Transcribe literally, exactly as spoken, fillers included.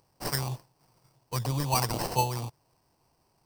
free, or do we want to be fully